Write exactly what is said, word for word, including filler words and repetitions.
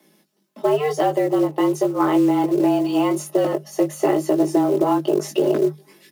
Players other than offensive linemen may enhance the success of a zone blocking scheme.